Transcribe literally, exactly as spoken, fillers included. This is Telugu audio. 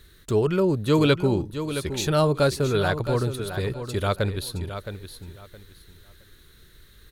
స్టోర్లో ఉద్యోగులకు శిక్షణా అవకాశాలు లేకపోవడం చూస్తే చిరాకనిపిస్తుంది.